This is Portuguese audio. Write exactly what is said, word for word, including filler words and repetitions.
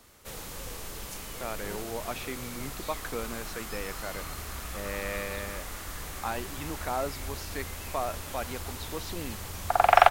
Cara, eu achei muito bacana essa ideia, cara. É... Aí, no caso, você fa faria como se fosse um